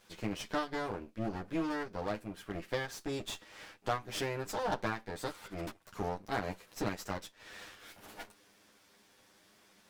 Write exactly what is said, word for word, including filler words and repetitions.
The King of Chicago and Bueller Bueller, the Life Moves Pretty Fast speech, Donkey Shane, it's all back there, so that's I mean, cool. I like it. It's a nice touch.